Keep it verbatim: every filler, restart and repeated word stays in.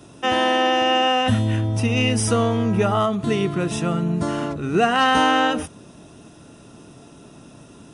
ที่ทรงยอมพลีพระชนและ